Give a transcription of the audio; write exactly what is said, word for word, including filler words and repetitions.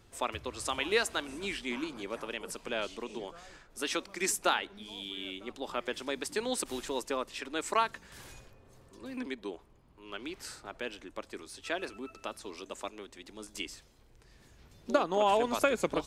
фармит тот же самый лес. На нижней линии в это время цепляют Бруду за счет креста. И неплохо, опять же, Мейба стянулся. Получилось сделать очередной фраг. Ну и на миду. На мид, опять же, телепортируется Чалис. Будет пытаться уже дофармливать, видимо, здесь. Да, ну, ну а он остается против